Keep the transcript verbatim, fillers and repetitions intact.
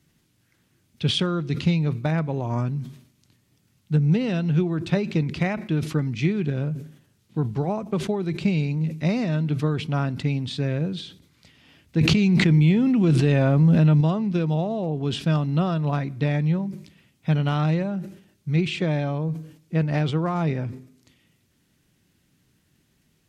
to serve the king of Babylon, the men who were taken captive from Judah were brought before the king, and, verse nineteen says, the king communed with them, and among them all was found none like Daniel, Hananiah, Mishael, and Azariah.